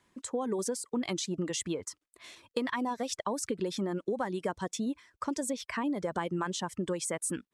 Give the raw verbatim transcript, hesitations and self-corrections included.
torloses Unentschieden gespielt. In einer recht ausgeglichenen Oberligapartie konnte sich keine der beiden Mannschaften durchsetzen.